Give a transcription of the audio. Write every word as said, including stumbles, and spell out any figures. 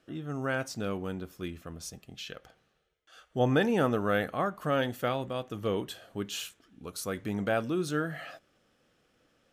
Even rats know when to flee from a sinking ship. While many on the right are crying foul about the vote, which looks like being a bad loser,